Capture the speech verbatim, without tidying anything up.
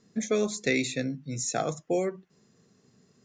Central station in Southport?